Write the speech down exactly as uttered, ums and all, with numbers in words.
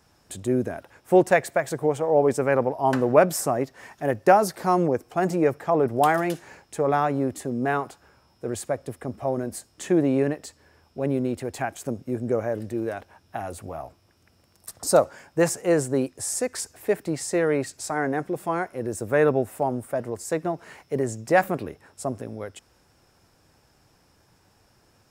to do that. Full tech specs, of course, are always available on the website, and it does come with plenty of colored wiring to allow you to mount the respective components to the unit. When you need to attach them, you can go ahead and do that as well. So this is the six fifty series Siren amplifier. It is available from Federal Signal. It is definitely something worth